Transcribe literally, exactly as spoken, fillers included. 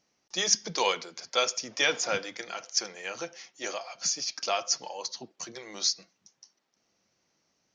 Dies bedeutet, dass die derzeitigen Aktionäre ihre Absicht klar zum Ausdruck bringen müssen.